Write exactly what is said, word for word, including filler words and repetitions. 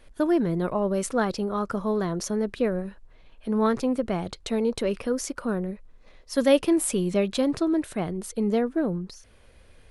The women are always lighting alcohol lamps on the bureau and wanting the bed turned into a cozy corner so they can see their gentleman friends in their rooms.